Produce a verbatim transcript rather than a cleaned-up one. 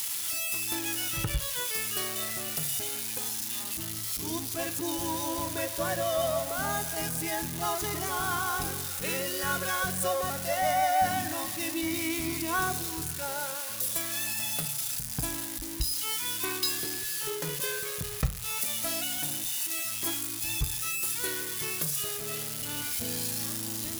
Tu perfume, tu aroma te siento llegar, el abrazo materno que vine a buscar.